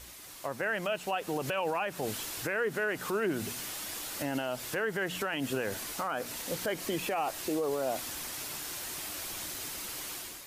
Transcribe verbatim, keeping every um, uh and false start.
are very much like the Lebel rifles. Very, very crude and uh, very, very strange there. All right, let's take a few shots, see where we're at.